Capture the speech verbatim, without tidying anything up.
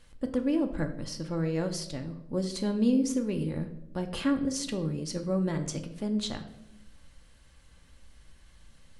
But the real purpose of Ariosto was to amuse the reader by countless stories of romantic adventure.